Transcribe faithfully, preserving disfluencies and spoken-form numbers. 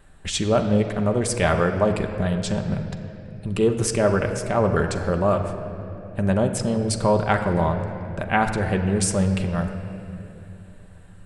She let make another scabbard like it by enchantment, and gave the scabbard Excalibur to her love, and the knight's name was called Accolon, that after had near slain King Arthur.